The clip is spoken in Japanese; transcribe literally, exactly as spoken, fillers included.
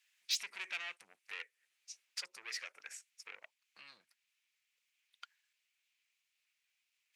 してくれたなと思ってちょっと嬉しかったですそれは。うん